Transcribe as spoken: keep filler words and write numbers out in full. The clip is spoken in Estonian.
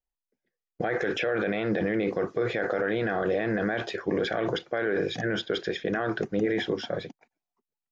Michael Jordani endine ülikool Põhja-Carolina oli enne märtsihulluse algust paljudes ennustustes finaalturniiri suursaadik.